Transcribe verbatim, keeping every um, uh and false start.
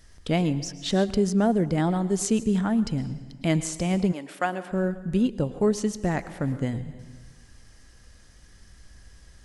James shoved his mother down on the seat behind him, and standing in front of her, beat the horses back from them.